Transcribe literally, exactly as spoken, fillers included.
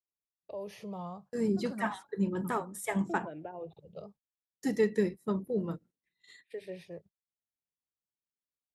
哦，是吗？对，就刚好那可能是跟你们道分相反。部门吧，我觉得。对对对，分部门。是是是。